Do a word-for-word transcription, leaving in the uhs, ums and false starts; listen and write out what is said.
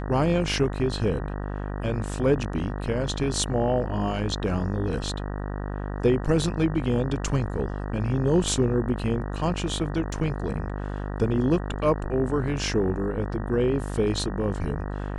Raya shook his head, and Fledgeby cast his small eyes down the list. They presently began to twinkle, and he no sooner became conscious of their twinkling than he looked up over his shoulder at the grave face above him,